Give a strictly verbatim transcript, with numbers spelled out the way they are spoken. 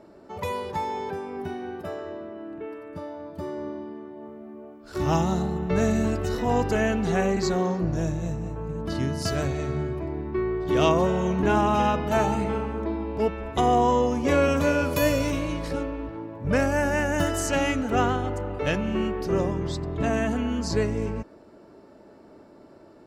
Ga met God en hij zal met je zijn. Jou nabij op al je wegen. Met zijn raad en troost en zegen.